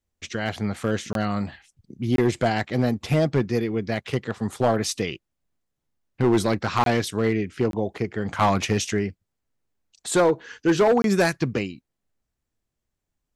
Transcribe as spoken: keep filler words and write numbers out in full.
drafted in the first round years back, and then Tampa did it with that kicker from Florida State, who was like the highest rated field goal kicker in college history. So there's always that debate.